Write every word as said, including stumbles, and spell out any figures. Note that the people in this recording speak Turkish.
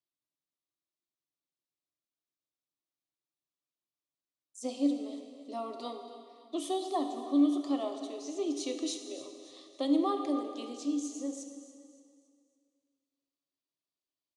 Zehir mi? Lordum. Bu sözler ruhunuzu karartıyor. Size hiç yakışmıyor. Danimarka'nın geleceği sizin